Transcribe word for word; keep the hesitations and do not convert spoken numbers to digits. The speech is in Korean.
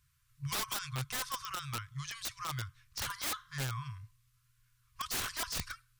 뭐라고 하는 거야? 깨소서라는 말 요즘식으로 하면 자냐? 예요. 너 자냐 지금?